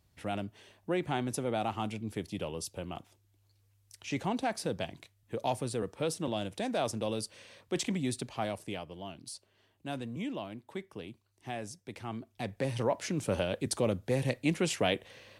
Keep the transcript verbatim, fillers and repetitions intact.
per annum, repayments of about one hundred fifty dollars per month. She contacts her bank, who offers her a personal loan of ten thousand dollars, which can be used to pay off the other loans. Now, the new loan quickly has become a better option for her. It's got a better interest rate,